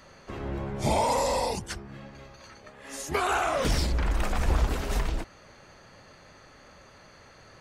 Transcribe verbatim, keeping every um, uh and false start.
Hulk! Smash!